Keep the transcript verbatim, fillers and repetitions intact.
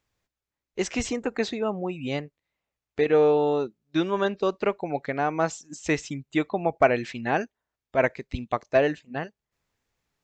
Es que siento que eso iba muy bien, pero de un momento a otro como que nada más se sintió como para el final, para que te impactara el final.